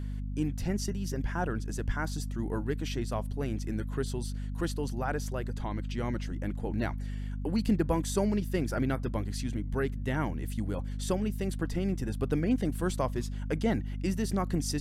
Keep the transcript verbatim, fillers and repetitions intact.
intensities and patterns as it passes through or ricochets off planes in the crystal's, crystal's lattice-like atomic geometry, end quote. Now, we can debunk so many things, I mean not debunk, excuse me, break down, if you will, so many things pertaining to this, but the main thing first off is, again, is this not consistent